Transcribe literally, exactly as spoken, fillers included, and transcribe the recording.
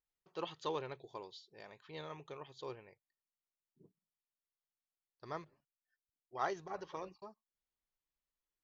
تروح اتصور هناك وخلاص، يعني يكفيني ان انا ممكن اروح اتصور هناك. تمام. وعايز بعد فرنسا،